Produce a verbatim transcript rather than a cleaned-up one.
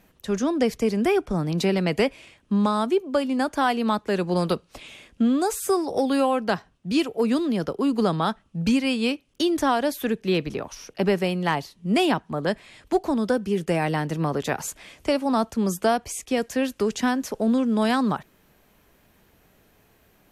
Çocuğun defterinde yapılan incelemede mavi balina talimatları bulundu. Nasıl oluyor da bir oyun ya da uygulama bireyi intihara sürükleyebiliyor? Ebeveynler ne yapmalı? Bu konuda bir değerlendirme alacağız. Telefon hattımızda psikiyatr doçent Onur Noyan var.